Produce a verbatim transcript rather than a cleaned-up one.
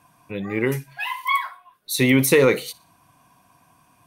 and neuter. So you would say like